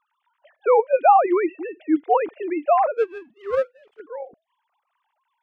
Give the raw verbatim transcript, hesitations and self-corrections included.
Don't evaluate this two points can be thought of as a zero integral.